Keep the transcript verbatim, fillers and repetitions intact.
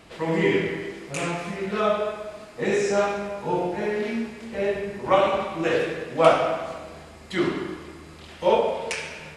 From here, right, left, esa, open, and right, left. One, two, up,